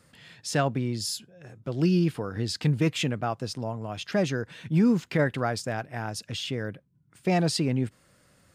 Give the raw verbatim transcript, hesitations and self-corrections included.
Selby's belief or his conviction about this long-lost treasure, you've characterized that as a shared fantasy, and you've